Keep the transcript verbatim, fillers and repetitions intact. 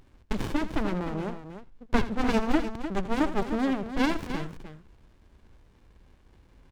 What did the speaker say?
I stood for a moment, but when I looked, the group was moving faster.